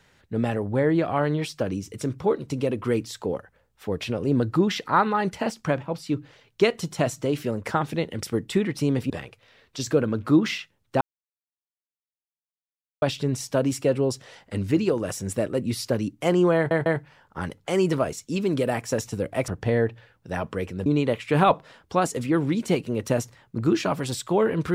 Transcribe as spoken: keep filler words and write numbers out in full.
No matter where you are in your studies, it's important to get a great score. Fortunately, Magoosh Online Test Prep helps you get to test day feeling confident and expert tutor team if you bank. Just go to magoosh dot com. Questions, study schedules, and video lessons that let you study anywhere, on any device, even get access to their expert prepared without breaking the... You need extra help. Plus, if you're retaking a test, Magoosh offers a score improvement